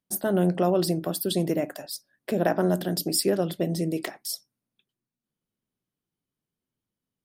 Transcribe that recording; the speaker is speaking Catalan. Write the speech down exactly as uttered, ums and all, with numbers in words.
subhasta no inclou els impostos indirectes, que graven la transmissió dels béns indicats.